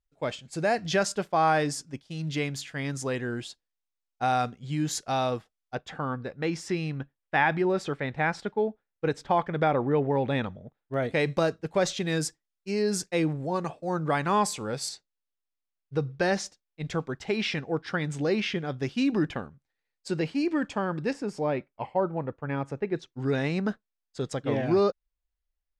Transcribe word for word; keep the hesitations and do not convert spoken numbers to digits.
question. So that justifies the King James translators' um, use of a term that may seem fabulous or fantastical, but it's talking about a real world animal. Right. Okay. But the question is, is a one-horned rhinoceros the best interpretation or translation of the Hebrew term? So the Hebrew term, this is like a hard one to pronounce. I think it's ru'aim. So it's like yeah. a ru,